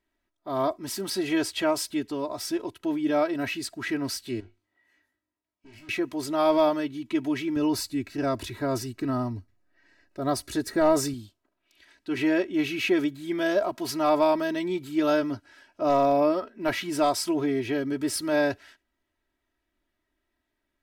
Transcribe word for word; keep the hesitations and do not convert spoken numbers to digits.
A myslím si, že z části to asi odpovídá i naší zkušenosti. Ježíše poznáváme díky Boží milosti, která přichází k nám. Ta nás předchází. To, že Ježíše vidíme a poznáváme, není dílem uh, naší zásluhy, že my bychom